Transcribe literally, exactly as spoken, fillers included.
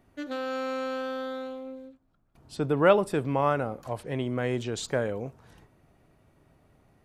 So the relative minor of any major scale